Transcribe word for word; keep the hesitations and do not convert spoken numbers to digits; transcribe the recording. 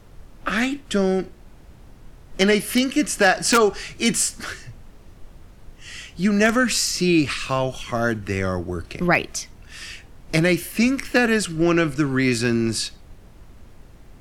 I don't... And I think it's that... So, it's... You never see how hard they are working. Right. And I think that is one of the reasons